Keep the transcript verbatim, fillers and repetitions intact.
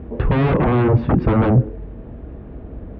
Tour of Switzerland.